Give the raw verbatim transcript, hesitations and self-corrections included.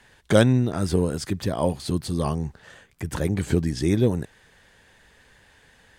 gönnen. Also es gibt ja auch sozusagen Getränke für die Seele und